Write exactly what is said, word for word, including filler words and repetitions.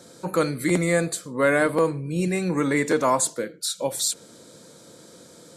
convenient wherever meaning-related aspects of